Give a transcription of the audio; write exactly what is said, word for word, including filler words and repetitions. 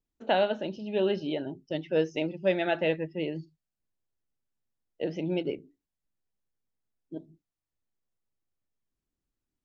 gostava bastante de biologia, né? Então, tipo, eu sempre foi minha matéria preferida. Eu sempre me dei.